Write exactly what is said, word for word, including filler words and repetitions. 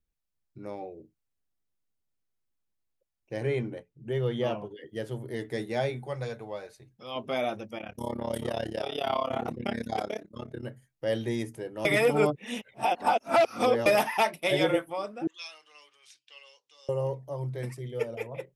No. Te rinde. Digo ya, No, porque ya, su- eh, que ya, ¿y cuándo es que tú vas a decir? no, espérate, espérate. No, no, ya, ya. Oye, ahora. No tiene dale, no tiene- perdiste. No, ¿Qué dices no. tú? Voy a- ¿Me dejas que yo Hay que responda? usar todos los todos los- todos los utensilios de lavar.